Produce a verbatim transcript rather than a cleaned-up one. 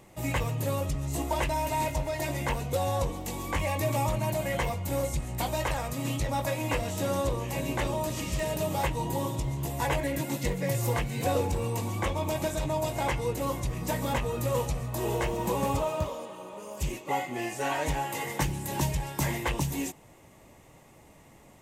The control, super dollar, super yummy photo. Me and them all, I know they walk close. I bet me, they my baby your show. And you know she share no my go on. I know they look at your face on the road. Come on, my face, I know what I polo. Check my polo. Oh, hip hop messiah.